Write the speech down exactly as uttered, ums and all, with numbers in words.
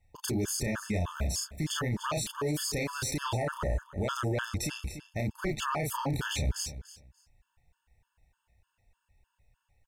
with Sandias, featuring S-Blue stainless steel hardware, weather-ready teeth, and quick-dry foam cushions.